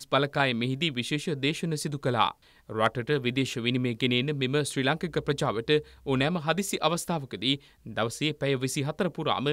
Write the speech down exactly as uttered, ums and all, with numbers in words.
බලකාය මෙහිදී විශේෂ දේශන සිදු කළා. රටට විදේශ විනිමය ගෙනෙන මෙම ශ්‍රී ලාංකික ප්‍රජාවට ඕනෑම හදිසි අවස්ථාවකදී දවසේ පැය විසිහතර පුරාම